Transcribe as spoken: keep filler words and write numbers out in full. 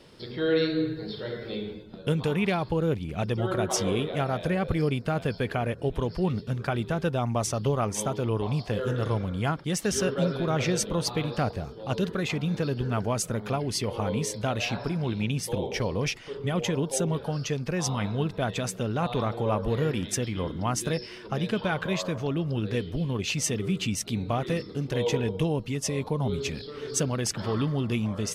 Întărirea apărării a democrației, iar a treia prioritate pe care o propun în calitate de ambasador al Statelor Unite în România este să încurajez prosperitatea. Atât președintele dumneavoastră Klaus Iohannis, dar și primul ministru Cioloș mi-au cerut să mă concentrez mai mult pe această latură a colaborării țărilor noastre, adică pe a crește volumul de bunuri și servicii schimbate între cele două piețe economice, să măresc volumul de investiții